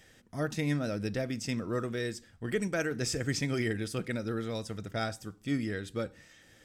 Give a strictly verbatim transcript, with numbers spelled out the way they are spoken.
Our team, the Debbie team at RotoViz, we're getting better at this every single year, just looking at the results over the past few years. But